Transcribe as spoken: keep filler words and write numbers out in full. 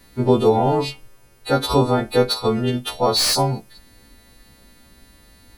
Baudorange, quatre-vingt-quatre mille trois cents